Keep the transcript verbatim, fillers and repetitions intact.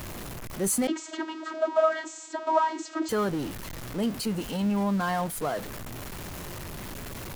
The snakes coming from the lotus symbolize fertility, linked to the annual Nile flood.